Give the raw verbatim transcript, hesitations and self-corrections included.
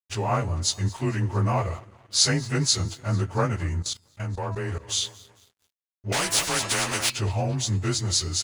to islands including Grenada, Saint Vincent and the Grenadines, and Barbados. Widespread damage to homes and businesses